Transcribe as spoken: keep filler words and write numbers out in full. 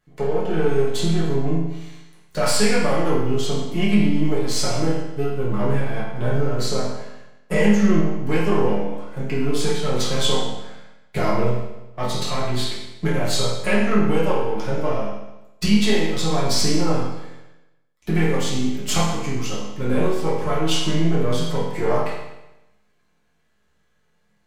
Bort øh, tidligere på ugen. Der er sikkert mange derude, som ikke lige med det samme ved, hvem ham her er. Men han hedder altså Andrew Weatherall. Han døde seksoghalvtreds år gammel. Altså tragisk. Men altså Andrew Weatherall, han var D J, og så var han senere, det vil jeg godt sige, top producer. Blandt andet for Primal Scream, men også for Bjørk.